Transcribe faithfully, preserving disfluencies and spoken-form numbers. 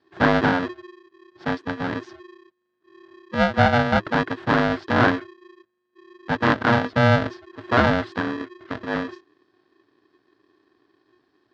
says the voice. You don't look like a flying star. But that always means a flying star at last.